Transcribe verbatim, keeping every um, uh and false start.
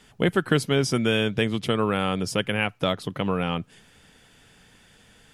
wait for Christmas, and then things will turn around. The second half ducks will come around.